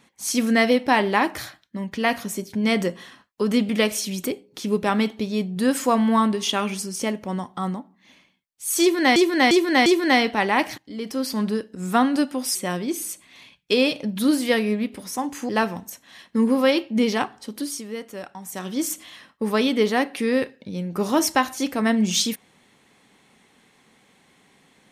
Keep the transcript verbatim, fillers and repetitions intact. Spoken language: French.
Si vous n'avez pas l'A C R, donc l'A C R c'est une aide au début de l'activité qui vous permet de payer deux fois moins de charges sociales pendant un an. Si vous n'avez, si vous n'avez, si vous n'avez, si vous n'avez pas l'A C R, les taux sont de vingt-deux pour cent service et douze virgule huit pour cent pour la vente. Donc vous voyez que déjà, surtout si vous êtes en service, vous voyez déjà qu'il y a une grosse partie quand même du chiffre